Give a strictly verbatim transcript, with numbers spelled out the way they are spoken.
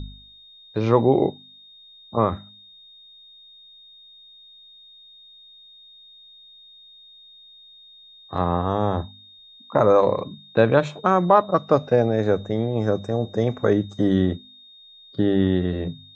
Você jogou. Ah, ah, cara, ó, deve achar barato até, né? Já tem, já tem um tempo aí que, que